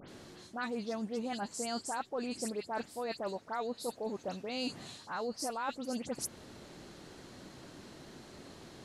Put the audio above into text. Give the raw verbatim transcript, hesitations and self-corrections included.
Na região de Renascença, a polícia militar foi até o local, o socorro também, os relatos onde